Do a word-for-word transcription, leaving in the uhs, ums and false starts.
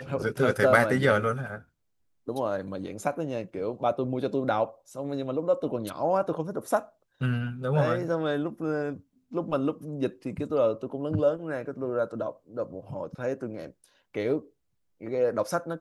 Dự thừa thời ba mà tới giờ dạng, luôn hả? đúng rồi, mà dạng sách đó nha, kiểu ba tôi mua cho tôi đọc xong rồi, nhưng mà lúc đó tôi còn nhỏ quá, tôi không thích đọc sách. Ừ, đúng rồi. Đấy, xong rồi lúc ờ, lúc mình lúc dịch thì cái tôi là tôi cũng lớn lớn ra, cái tôi ra tôi đọc đọc một hồi, thấy tôi ngại, kiểu cái đọc sách nó